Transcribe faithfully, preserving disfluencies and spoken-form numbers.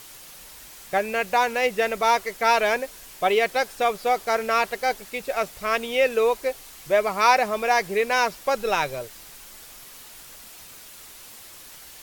कन्नड्डा नहि जनबाक कारण पर्यटक सबसँ कर्नाटकक किछु स्थानीय लोक व्यवहार हमरा घृणास्पद लागल।